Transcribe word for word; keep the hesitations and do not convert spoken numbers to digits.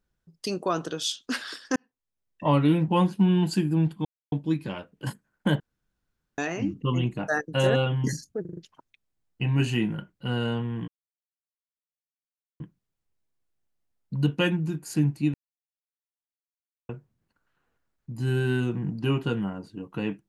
te encontras? Olha, eu encontro-me num sítio muito complicado. Ok, Estou a brincar. interessante. Hum, imagina, hum, depende de que sentido de, de eutanásia, ok?